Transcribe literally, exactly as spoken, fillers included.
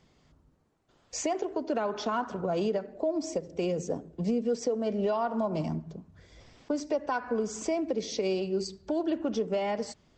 Centro Cultural Teatro Guaíra, com certeza, vive o seu melhor momento. Com espetáculos sempre cheios, público diverso